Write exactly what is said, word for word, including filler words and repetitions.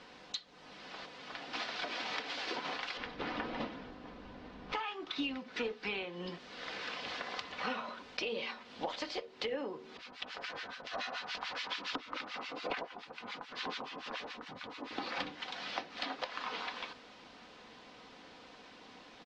Thank you, Pippin. Oh, dear, what a to-do.